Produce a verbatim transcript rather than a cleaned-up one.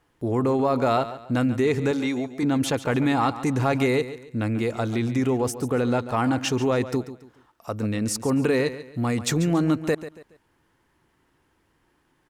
ಓಡೋವಾಗ ನನ್ ದೇಹದಲ್ಲಿ ಉಪ್ಪಿನಂಶ ಕಡಿಮೆ ಆಗ್ತಿದ್ದ ಹಾಗೆ ನಂಗೆ ಅಲ್ಲಿಲ್ದಿರೋ ವಸ್ತುಗಳೆಲ್ಲ ಕಾಣಕ್ ಶುರು ಆಯ್ತು. ಅದ್ ನೆನ್ಸ್ಕೊಂಡ್ರೆ ಮೈ ಝುಮ್ ಅನ್ನತ್ತೆ.